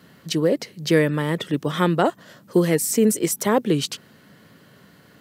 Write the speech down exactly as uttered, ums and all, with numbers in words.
Graduate Jeremiah Tulipo Hamba, who has since established